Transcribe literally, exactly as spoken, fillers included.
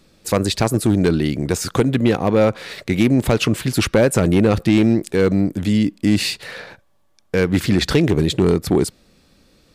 zwanzig Tassen zu hinterlegen. Das könnte mir aber gegebenenfalls schon viel zu spät sein, je nachdem, ähm, wie ich, äh, wie viel ich trinke. Wenn ich nur zwei